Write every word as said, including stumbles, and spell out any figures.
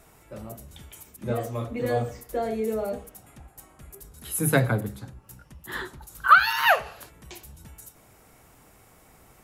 Daha biraz biraz, birazcık daha yeri var. Kesin sen kaybedeceksin.